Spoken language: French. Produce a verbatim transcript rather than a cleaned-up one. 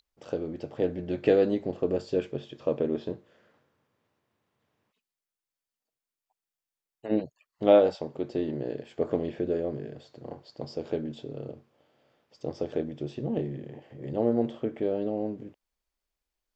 Très beau but. Après, il y a le but de Cavani contre Bastia, je sais pas si tu te rappelles aussi. Mm. Ouais, sur le côté, il met... je sais pas comment il fait d'ailleurs, mais c'était un, c'était un sacré but. ça. C'était un sacré but aussi. Non, il y a eu, il y a eu énormément de trucs, euh, énormément de buts.